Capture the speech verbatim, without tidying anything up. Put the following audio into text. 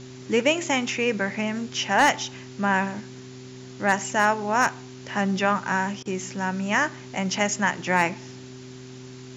Living Sanctuary Bethlehem Church, Madrasah Waqf, Tanjong Al Islamiyah, and Chestnut Drive.